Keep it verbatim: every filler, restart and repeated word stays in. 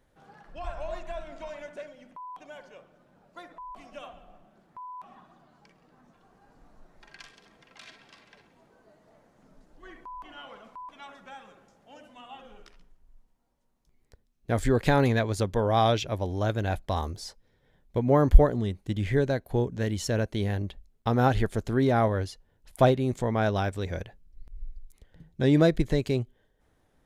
What? All these guys are enjoying entertainment. You f***ed the match up. Great f***ing job. Three f***ing hours. I'm f***ing out here battling. Only for my livelihood. Now, if you were counting, that was a barrage of eleven F-bombs. But more importantly, did you hear that quote that he said at the end? I'm out here for three hours fighting for my livelihood. Now, you might be thinking,